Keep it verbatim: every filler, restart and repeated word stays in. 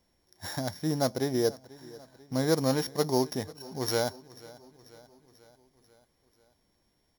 Афина, привет. Мы вернулись с прогулки уже.